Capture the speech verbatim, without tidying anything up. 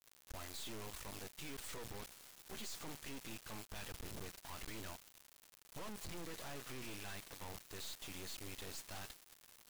point zero from the TFRobot, which is completely compatible with Arduino. One thing that I really like about this G D S meter is that